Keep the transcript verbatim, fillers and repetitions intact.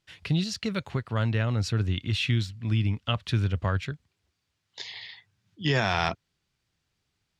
Can you just give a quick rundown on sort of the issues leading up to the departure? Yeah.